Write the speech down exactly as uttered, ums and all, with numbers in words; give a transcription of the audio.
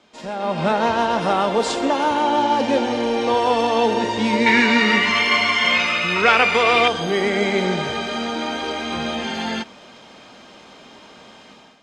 How high I was flying low with you right above me.